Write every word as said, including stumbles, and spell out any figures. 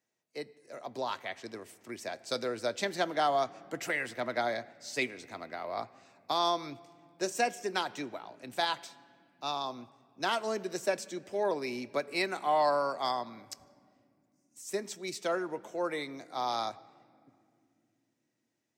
It, a block, actually. There were three sets. So there was uh, Champions of Kamigawa, Betrayers of Kamigawa, Saviors of Kamigawa. Um, the sets did not do well. In fact, um, not only did the sets do poorly, but in our, um, since we started recording uh,